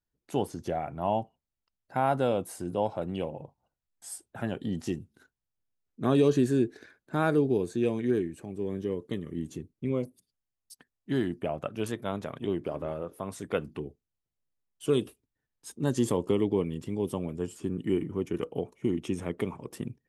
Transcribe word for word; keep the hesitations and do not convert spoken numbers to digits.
作词家，然后他的词都很有很有意境，然后尤其是他如果是用粤语创作，那就更有意境，因为粤语表达就是刚刚讲的粤语表达的方式更多，所以那几首歌如果你听过中文再去听粤语，会觉得哦粤语其实还更好听。